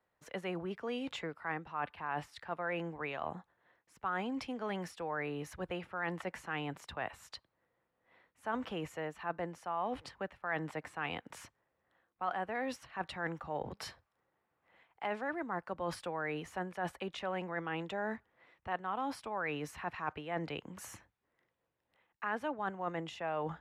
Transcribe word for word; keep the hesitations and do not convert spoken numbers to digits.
is a weekly true crime podcast covering real, spine-tingling stories with a forensic science twist. Some cases have been solved with forensic science, while others have turned cold. Every remarkable story sends us a chilling reminder that not all stories have happy endings. As a one-woman show,